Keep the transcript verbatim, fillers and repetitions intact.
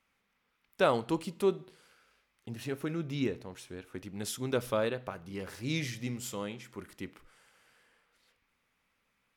Então, estou aqui todo... Ainda por cima foi no dia, estão a perceber? Foi tipo na segunda-feira, pá, dia rijo de emoções, porque tipo...